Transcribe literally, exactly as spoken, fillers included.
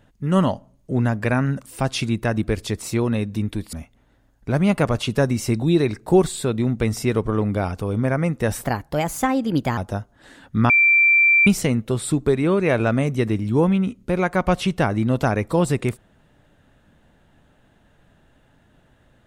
Non ho una gran facilità di percezione e di intuizione. La mia capacità di seguire il corso di un pensiero prolungato è meramente astratto e assai limitata, ma mi sento superiore alla media degli uomini per la capacità di notare cose che